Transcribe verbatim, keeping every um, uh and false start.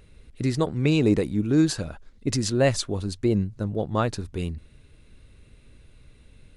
It is not merely that you lose her, it is less what has been than what might have been.